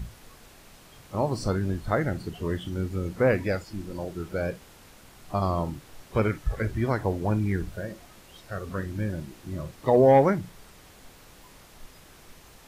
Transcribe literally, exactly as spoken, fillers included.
And all of a sudden, the tight end situation isn't as bad. Yes, he's an older vet, um, but it, it'd be like a one-year thing. Just kind of bring him in and, you know, go all in.